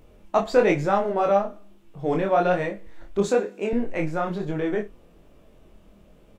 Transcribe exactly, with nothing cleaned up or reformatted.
अब sir exam हमारा होने वाला है, तो सर इन एग्जाम से जुड़े हुए